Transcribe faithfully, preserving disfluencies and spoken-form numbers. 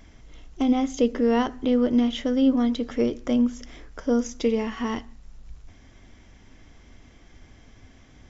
And as they grew up, they would naturally want to create things close to their heart.